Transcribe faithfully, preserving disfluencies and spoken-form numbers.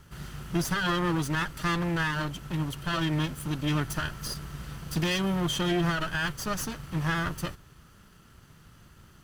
This, however, was not common knowledge, and it was probably meant for the dealer tax. Today we will show you how to access it and how to